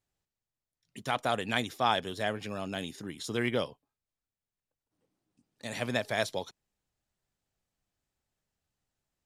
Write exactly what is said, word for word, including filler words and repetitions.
He topped out at ninety-five. It was averaging around ninety-three. So there you go. And having that fastball.